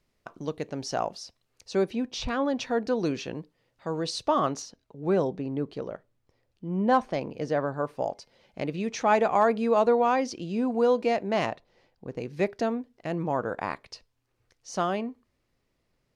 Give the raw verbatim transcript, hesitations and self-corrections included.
look at themselves. So if you challenge her delusion, her response will be nuclear. Nothing is ever her fault. And if you try to argue otherwise, you will get met with a victim and martyr act. Sign,